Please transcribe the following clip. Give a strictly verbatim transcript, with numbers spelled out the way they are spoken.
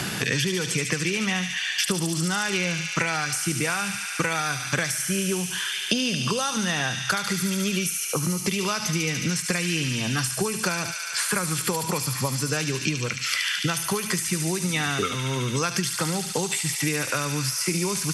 живете это время, что вы узнали про себя, про Россию. И главное, как изменились внутри Латвии настроения, насколько, сразу сто вопросов вам задаю, Ивар, насколько сегодня в латышском обществе всерьез